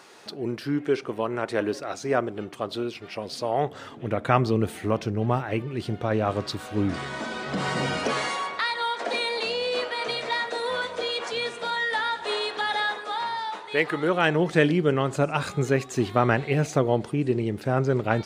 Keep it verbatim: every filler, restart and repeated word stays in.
Untypisch gewonnen hat ja Les Assia mit einem französischen Chanson und da kam so eine flotte Nummer eigentlich ein paar Jahre zu früh. Wenke Möhre, Ein Hoch der Liebe neunzehnhundertachtundsechzig war mein erster Grand Prix, den ich im Fernsehen rein